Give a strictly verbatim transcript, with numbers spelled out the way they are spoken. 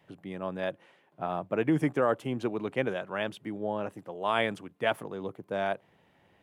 as being on that. Uh, but I do think there are teams that would look into that. Rams would be one. I think the Lions would definitely look at that.